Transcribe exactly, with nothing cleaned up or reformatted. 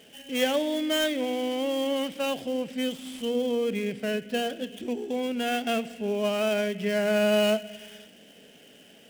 يوم ينفخ في الصور فتأتون أفواجا